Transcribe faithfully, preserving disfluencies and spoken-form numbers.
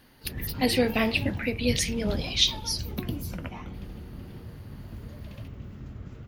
As revenge for previous humiliations.